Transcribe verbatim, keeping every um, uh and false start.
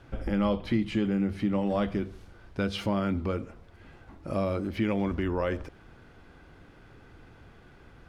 and I'll teach it, and if you don't like it, that's fine, but uh, if you don't want to be right.